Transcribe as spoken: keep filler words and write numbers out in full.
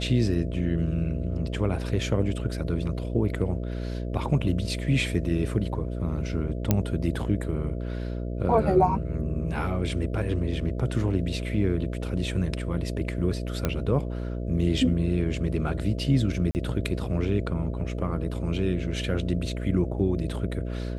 cheese et du, tu vois, la fraîcheur du truc, ça devient trop écœurant. Par contre, les biscuits, je fais des folies, quoi. Enfin, je tente des trucs. euh, Oh là euh, là. ah, je mets pas, je mets, je mets pas toujours les biscuits euh, les plus traditionnels, tu vois, les spéculoos et tout ça, j'adore. Mais je mets, je mets des McVitie's ou je mets des trucs étrangers quand, quand je pars à l'étranger. Je cherche des biscuits locaux, des trucs.